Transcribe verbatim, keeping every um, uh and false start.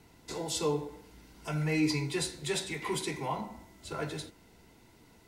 It's also amazing, just, just the acoustic one. So I just